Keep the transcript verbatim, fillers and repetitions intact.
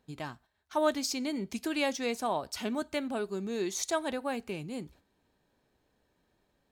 입니다. 하워드 씨는 빅토리아주에서 잘못된 벌금을 수정하려고 할 때에는